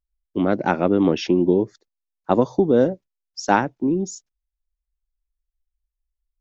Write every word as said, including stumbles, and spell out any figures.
اومد عقب ماشین گفت هوا خوبه؟ سرد نیست؟